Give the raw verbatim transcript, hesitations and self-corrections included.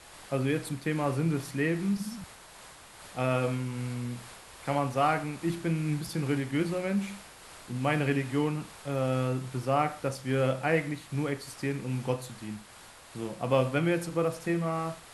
Also jetzt zum Thema Sinn des Lebens. Ähm, kann man sagen, ich bin ein bisschen religiöser Mensch und meine Religion äh, besagt, dass wir eigentlich nur existieren, um Gott zu dienen. So, aber wenn wir jetzt über das Thema